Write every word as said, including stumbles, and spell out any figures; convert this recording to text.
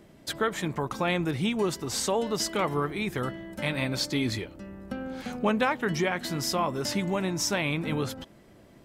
The inscription proclaimed that he was the sole discoverer of ether and anesthesia. When Doctor Jackson saw this, he went insane and was